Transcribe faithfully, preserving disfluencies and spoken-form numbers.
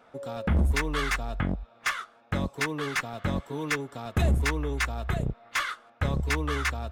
colocado, tô colocado, tô colocado, colocado, tô colocado.